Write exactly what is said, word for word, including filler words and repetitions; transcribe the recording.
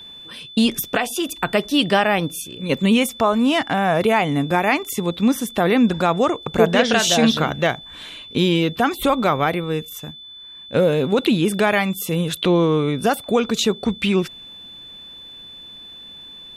и спросить, а какие гарантии? Нет, но есть вполне э, реальные гарантии. Вот мы составляем договор о продаже щенка, да, и там все оговаривается. Э, вот и есть гарантия, что за сколько человек купил.